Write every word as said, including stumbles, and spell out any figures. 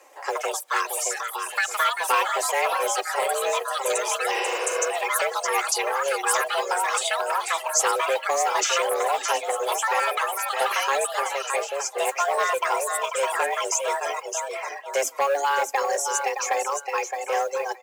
Cookies, boxes, five percent is a cleanser, there's no natural, some people are sure how to use them, but high concentrations may occur because liquor is liquor. This formula balances the trade-off by building a